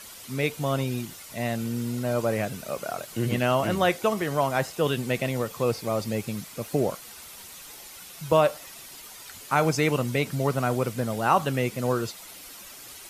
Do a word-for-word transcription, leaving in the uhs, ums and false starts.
make money and nobody had to know about it, mm-hmm. you know? Mm-hmm. And like, don't get me wrong, I still didn't make anywhere close to what I was making before. But I was able to make more than I would have been allowed to make in order to